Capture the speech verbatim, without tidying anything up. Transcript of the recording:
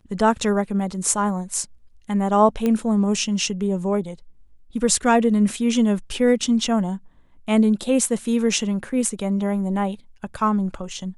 The doctor recommended silence, and that all painful emotions should be avoided. He prescribed an infusion of pure cinchona, and in case the fever should increase again during the night, a calming potion.